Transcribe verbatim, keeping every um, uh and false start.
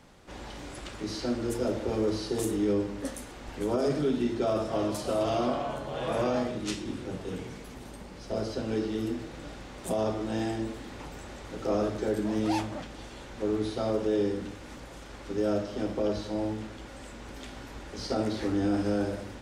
इस संगत अल्पावश्य जियो वाहिगुरु जी का खालसा वाहिगुरु जी की फतेह। साथ संगत जी, आपने अकाल अकैडमी गुरु साहब के विद्यार्थियों पासों संग सुनिया है।